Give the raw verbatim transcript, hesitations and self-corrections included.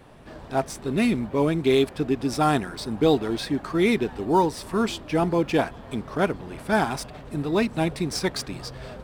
That's the name Boeing gave to the designers and builders who created the world's first jumbo jet, incredibly fast, in the late nineteen sixties.